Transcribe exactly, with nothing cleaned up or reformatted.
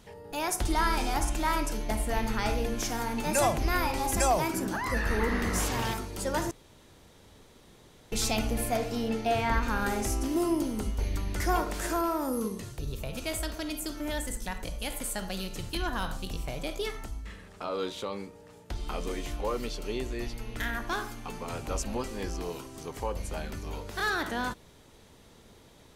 Er ist klein, er ist klein, trägt dafür einen Heiligenschein. Er no. sagt nein, er sagt no. nein zum Abgehobensein. Sowas ist Geschenk gefällt ihm, er heißt Moo Coco. Wie gefällt dir der Song von den Superheroes? Ist klar der erste Song bei YouTube überhaupt. Wie gefällt er dir? Also schon, also ich freue mich riesig. Aber? Aber das muss nicht so sofort sein, so. Ah, doch.